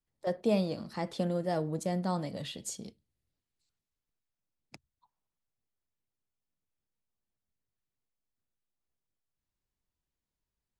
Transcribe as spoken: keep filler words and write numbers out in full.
的电影还停留在《无间道》那个时期。